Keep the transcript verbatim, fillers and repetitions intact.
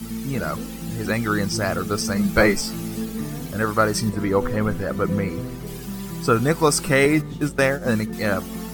you know, his angry and sad are the same face. And everybody seems to be okay with that but me. So Nicolas Cage is there, and uh,